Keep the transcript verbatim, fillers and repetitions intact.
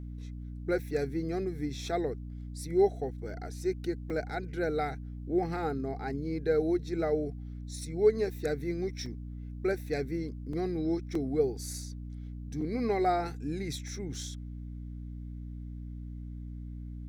kple fiavi nyɔnuvi Charlotte siwo xɔ ƒe asieke kple adre la wo hã nɔ anyi ɖe wo dzilawo siwo nye fiavi ŋutsu kple fiavi nyɔnuwo tso Wales. Dununɔla Liz Truss